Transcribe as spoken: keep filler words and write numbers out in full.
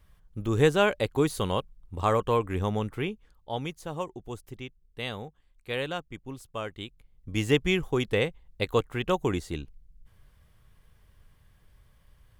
দুহেজাৰ একৈশ চনত ভাৰতৰ গৃহমন্ত্ৰী অমিত শ্বাহৰ উপস্থিতিত তেওঁ কেৰালা পিপলছ পাৰ্টিক বিজেপিৰ সৈতে একত্ৰিত কৰিছিল।